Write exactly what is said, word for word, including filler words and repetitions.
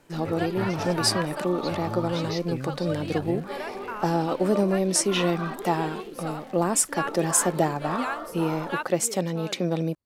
Hovorili, možno by som najprv reagovala na jednu, potom na druhú. Uh, uvedomujem si, že tá uh, láska, ktorá sa dáva, je u kresťana niečím veľmi